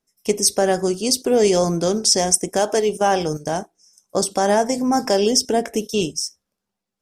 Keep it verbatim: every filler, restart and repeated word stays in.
και της παραγωγής προϊόντων σε αστικά περιβάλλοντα ως παράδειγμα καλής πρακτικής.